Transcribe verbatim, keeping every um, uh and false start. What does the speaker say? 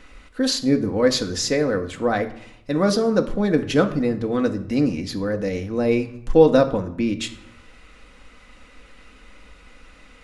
Chris knew the voice of the sailor was right and was on the point of jumping into one of the dinghies where they lay pulled up on the beach.